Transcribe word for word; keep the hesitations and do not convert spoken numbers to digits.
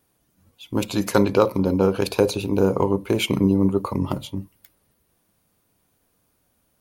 Ich möchte die Kandidatenländer recht herzlich in der Europäischen Union willkommen heißen.